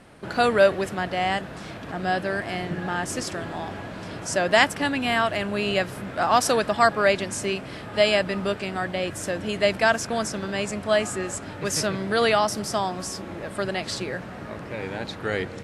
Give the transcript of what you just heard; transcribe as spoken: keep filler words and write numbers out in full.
Co-wrote with my dad, my mother, and my sister-in-law. So that's coming out, and we have also with the Harper Agency, they have been booking our dates. So he, they've got us going some amazing places with some really awesome songs for the next year. Okay, that's great.